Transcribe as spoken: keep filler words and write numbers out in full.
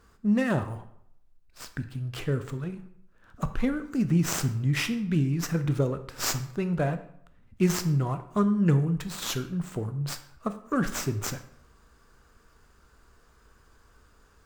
Now, speaking carefully, apparently these Sanusian bees have developed something that is not unknown to certain forms of Earth's insects.